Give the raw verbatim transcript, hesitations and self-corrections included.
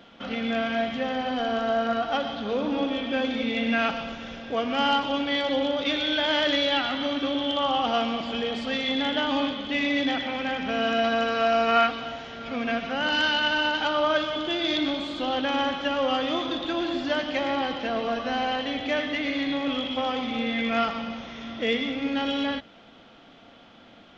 وما أمروا إلا ليعبدوا الله مخلصين له الدين حنفاء حنفاء ويقيموا الصلاة ويؤتوا الزكاة وذلك دين القيمة. إن